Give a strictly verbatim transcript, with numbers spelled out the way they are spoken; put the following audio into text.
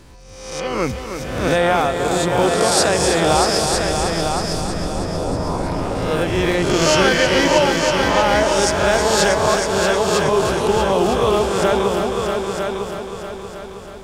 Nee, ja, dat is een boterham zijn helaas. Dat heb iedereen kunnen zien. Maar het blijft wel zeggen, we zijn op de boterham, maar hoe dan ook, we zijn er nog.